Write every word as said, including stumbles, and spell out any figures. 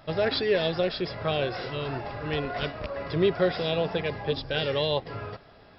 I was actually, yeah, I was actually surprised. Um, I mean, I, to me personally, I don't think I pitched bad at all.